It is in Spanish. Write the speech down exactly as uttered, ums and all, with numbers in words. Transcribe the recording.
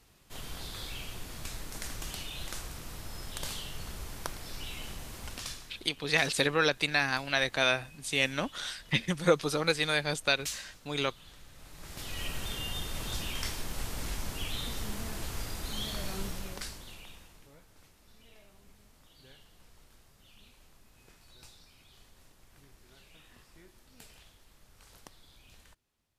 Y pues ya, el cerebro latina una de cada cien, ¿no? Pero pues aún así no deja de estar muy loco.